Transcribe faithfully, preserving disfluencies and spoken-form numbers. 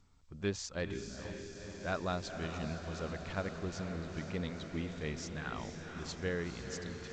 With this I do know. That last vision was of a cataclysm whose beginnings we face now, this very instant.